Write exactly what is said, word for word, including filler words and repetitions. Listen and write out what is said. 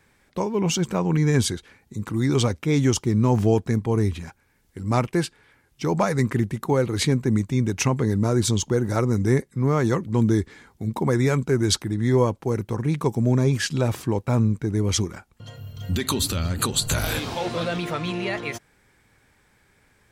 Todos los estadounidenses, incluidos aquellos que no voten por ella. El martes, Joe Biden criticó el reciente mitin de Trump en el Madison Square Garden de Nueva York, donde un comediante describió a Puerto Rico como una isla flotante de basura. De costa a costa. El foco de mi familia es...